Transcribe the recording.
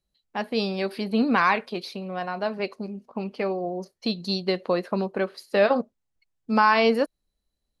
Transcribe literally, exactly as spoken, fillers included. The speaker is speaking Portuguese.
Assim, eu fiz em marketing, não é nada a ver com, com o que eu segui depois como profissão, mas